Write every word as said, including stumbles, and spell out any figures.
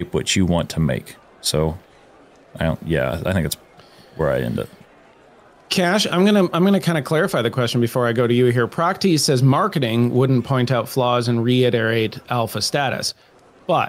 what you want to make. So, I don't. Yeah, I think it's where I end up. Cash, I'm gonna I'm gonna kind of clarify the question before I go to you here. Procty says marketing wouldn't point out flaws and reiterate alpha status, but